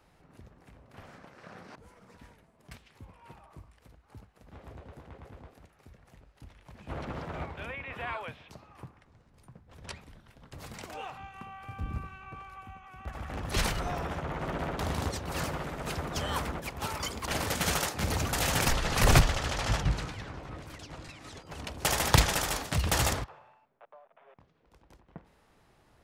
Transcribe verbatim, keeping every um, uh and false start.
The lead is ours.